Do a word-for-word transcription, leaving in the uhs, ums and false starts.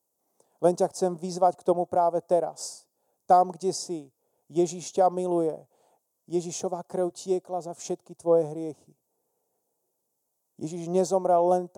Len ťa chcem vyzvať k tomu práve teraz. Tam, kde si, Ježiš ťa miluje. Ježišova krv tiekla za všetky tvoje hriechy. Ježiš nezomrel len